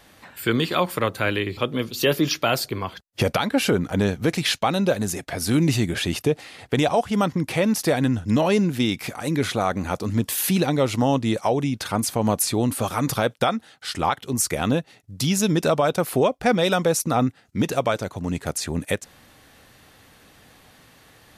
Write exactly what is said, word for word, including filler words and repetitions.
Für mich auch, Frau Theile. Hat mir sehr viel Spaß gemacht. Ja, danke schön. Eine wirklich spannende, eine sehr persönliche Geschichte. Wenn ihr auch jemanden kennt, der einen neuen Weg eingeschlagen hat und mit viel Engagement die Audi-Transformation vorantreibt, dann schlagt uns gerne diese Mitarbeiter vor. Per Mail am besten an mitarbeiterkommunikation at